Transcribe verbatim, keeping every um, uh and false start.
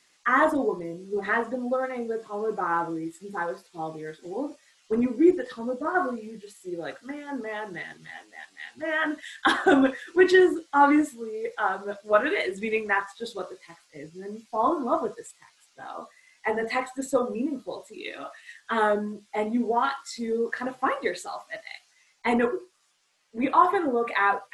as a woman who has been learning the Talmud Bavli since I was twelve years old, when you read the Talmud Bavli, you just see like, man, man, man, man, man, man, man, um, which is obviously um, what it is, meaning that's just what the text is. And then you fall in love with this text, though. And the text is so meaningful to you. Um, and you want to kind of find yourself in it. And we often look at